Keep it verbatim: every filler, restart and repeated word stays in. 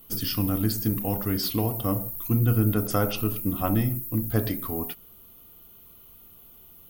ist die Journalistin Audrey Slaughter, Gründerin der Zeitschriften Honey und Petticoat.